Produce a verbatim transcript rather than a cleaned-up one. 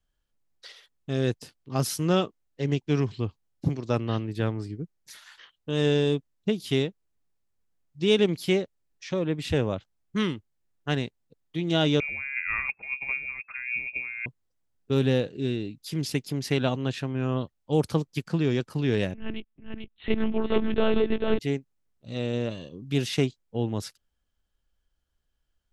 Evet. Aslında emekli ruhlu. Buradan da anlayacağımız gibi. Ee, peki diyelim ki şöyle bir şey var. Hmm, hani dünya ya- böyle e, kimse kimseyle anlaşamıyor. Ortalık yıkılıyor, yakılıyor yani. Yani, yani senin burada müdahale edebileceğin e, bir şey olması